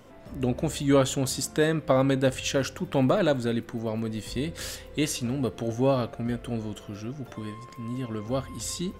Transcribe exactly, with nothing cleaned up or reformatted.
Donc configuration système, paramètres d'affichage tout en bas, là vous allez pouvoir modifier. Et sinon, bah, pour voir à combien tourne votre jeu, vous pouvez venir le voir ici